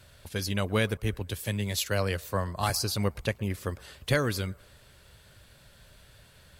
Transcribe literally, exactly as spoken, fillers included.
As you know, we're the people defending Australia from ISIS and we're protecting you from terrorism.